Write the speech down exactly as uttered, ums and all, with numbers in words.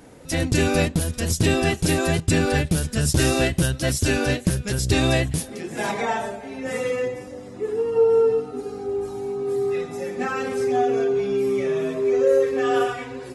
Do it, let's do it, do it, do it, let's do it, let's do it, let's do it. Cause I got a feeling, and tonight's gonna be a good night.